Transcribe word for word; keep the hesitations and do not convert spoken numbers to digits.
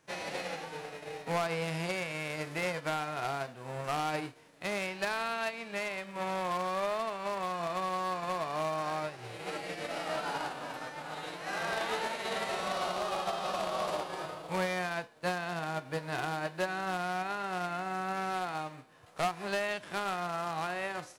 ويه دبا دوناي إلهي لموي ويأتى بن آدم رحلة خايف